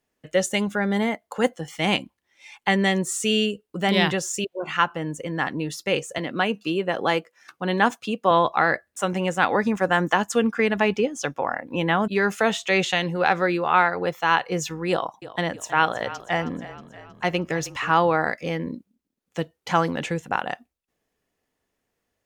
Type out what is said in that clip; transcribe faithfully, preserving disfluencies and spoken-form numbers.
this thing for a minute, quit the thing. And then see, then yeah. you just see what happens in that new space. And it might be that like when enough people are, something is not working for them, that's when creative ideas are born. You know, your frustration, whoever you are with that, is real and it's valid. And I think there's power in the telling the truth about it.